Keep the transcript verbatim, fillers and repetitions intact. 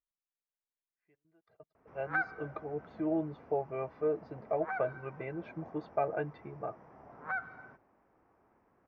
Fehlende Transparenz und Korruptionsvorwürfe sind auch beim rumänischen Fußball ein Thema.